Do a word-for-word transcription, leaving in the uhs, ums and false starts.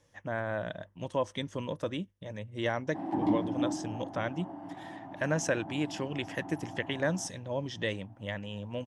احنا متوافقين في النقطة دي، يعني هي عندك وبرضه نفس النقطة عندي. انا سلبية شغلي في حتة الفريلانس ان هو مش دايم، يعني